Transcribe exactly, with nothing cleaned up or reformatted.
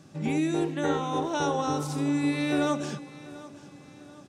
You know how I feel.